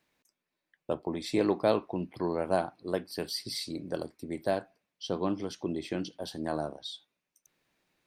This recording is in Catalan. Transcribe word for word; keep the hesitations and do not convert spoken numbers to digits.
La policia local controlarà l'exercici de l'activitat segons les condicions assenyalades.